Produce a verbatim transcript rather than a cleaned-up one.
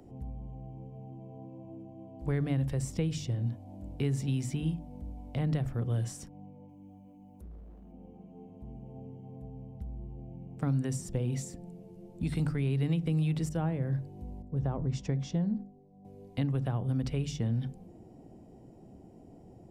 where manifestation is easy and effortless. From this space, you can create anything you desire without restriction and without limitation.